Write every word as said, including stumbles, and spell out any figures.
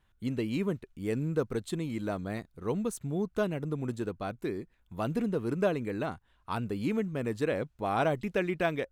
இந்த ஈவென்ட் எந்த பிரச்சனையும் இல்லாம ரொம்ப ஸ்மூத்தா நடந்து முடிஞ்சத பார்த்து வந்திருந்த விருந்தாளிங்கெல்லாம் அந்த ஈவென்ட் மேனேஜர பாராட்டி தள்ளிட்டாங்க.